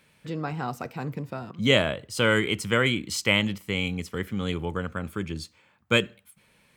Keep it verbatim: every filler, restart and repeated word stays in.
In my house, I can confirm. Yeah, so it's a very standard thing. It's very familiar. We've all grown up around fridges. But